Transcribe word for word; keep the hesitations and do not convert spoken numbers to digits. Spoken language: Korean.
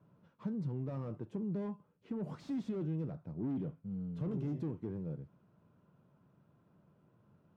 한 정당한테 좀 더 힘을 확실히 실어주는 게 낫다. 오히려 음, 저는 그치. 개인적으로 그렇게 생각을 해요.